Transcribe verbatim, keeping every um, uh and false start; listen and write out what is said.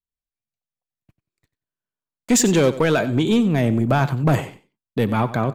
Kissinger quay lại Mỹ ngày mười ba tháng bảy để báo cáo